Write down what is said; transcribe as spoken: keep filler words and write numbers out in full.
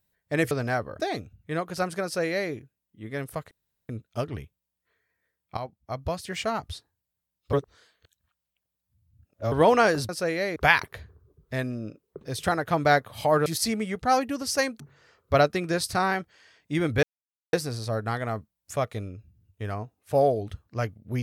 And if than ever thing, you know, because I'm just gonna say, hey, you're getting fucking ugly. I'll I'll bust your shops. But uh, Rona is gonna say, hey, back, and it's trying to come back harder. If you see me, you probably do the same. But I think this time, even businesses are not gonna fucking, you know, fold like we.